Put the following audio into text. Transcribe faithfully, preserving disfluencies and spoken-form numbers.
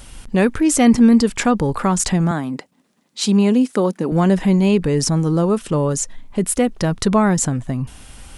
No presentiment of trouble crossed her mind. She merely thought that one of her neighbors on the lower floors had stepped up to borrow something.